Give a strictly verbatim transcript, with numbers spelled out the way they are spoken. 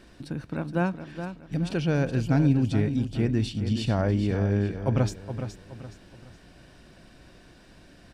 Prawda? Ja myślę, że znani ludzie i kiedyś, i dzisiaj obraz, obraz, obraz